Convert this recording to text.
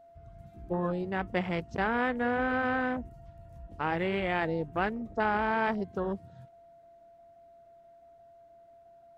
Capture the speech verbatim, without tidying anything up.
कोई ना पहचाना, अरे अरे बनता है तो